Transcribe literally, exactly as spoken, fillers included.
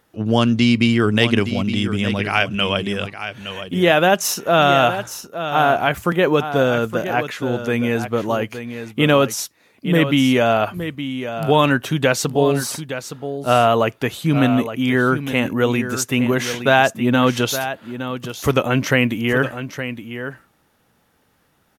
one D B or negative one D B, and like I have no idea. Like I have no idea. Yeah, that's uh, yeah, that's uh, uh, I forget what the forget the actual the, thing the is, actual but like is, you know, like, it's you maybe know, it's uh, maybe uh, one or two decibels. One or two decibels. Uh, like the human uh, like ear the human can't really ear distinguish can't really that. Distinguish you know, just that, you know, just for the untrained ear. For the untrained ear.